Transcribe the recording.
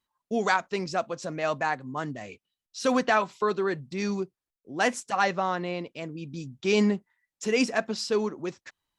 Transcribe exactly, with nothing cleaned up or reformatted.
we'll wrap things up with some Mailbag Monday. So without further ado, let's dive on in, and we begin today's episode with